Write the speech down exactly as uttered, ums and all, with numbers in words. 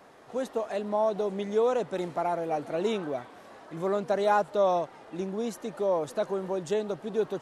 Questo è il modo migliore per imparare l'altra lingua. Il volontariato linguistico sta coinvolgendo più di